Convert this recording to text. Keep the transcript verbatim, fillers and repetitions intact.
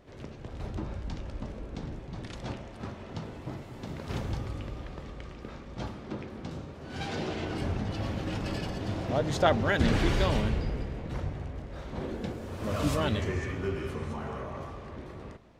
Why'd you stop running? Keep going. No, keep running.